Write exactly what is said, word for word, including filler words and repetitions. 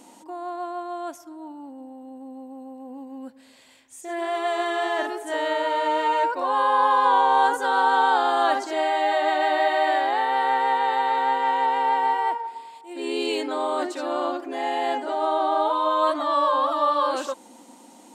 Віночок не доношу.